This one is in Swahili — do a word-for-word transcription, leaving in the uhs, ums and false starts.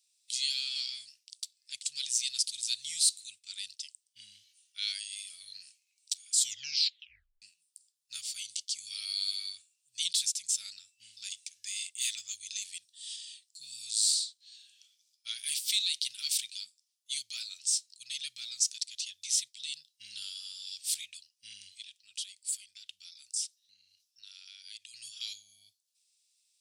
Jia like tumalizie na stories za new school parenting. Mm. I um so new school na find ikiwa ni interesting sana mm. like the era that we live in cause I, I feel like in Africa your balance kuna ile balance katikati ya discipline mm. na freedom. Mm. Ile tuna try to find that balance. Mm. Na I don't know how